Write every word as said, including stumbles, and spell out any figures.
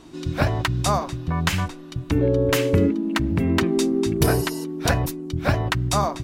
Hey, uh. Hey, hey, hey, uh.